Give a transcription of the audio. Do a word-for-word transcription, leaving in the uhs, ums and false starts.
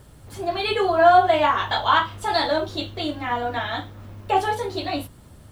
ฉันยังไม่ได้ดูเริ่มเลยอะแต่ว่าฉันเริ่มคิดธีมงานแล้วนะแกช่วยฉันคิดหน่อย